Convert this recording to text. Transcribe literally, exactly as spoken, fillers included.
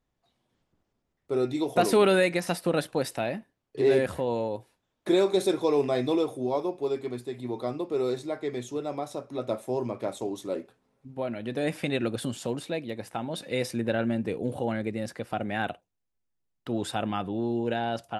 Pero digo ¿Estás Hollow seguro Knight. de que esa es tu respuesta, eh? Yo te Eh, dejo... Creo que es el Hollow Knight, no lo he jugado, puede que me esté equivocando, pero es la que me suena más a plataforma que a Souls-like. Bueno, yo te voy a definir lo que es un Souls-like, ya que estamos. Es literalmente un juego en el que tienes que farmear tus armaduras